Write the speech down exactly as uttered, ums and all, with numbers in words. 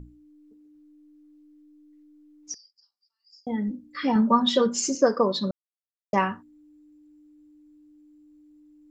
最早发现太阳光是由七色构成的家。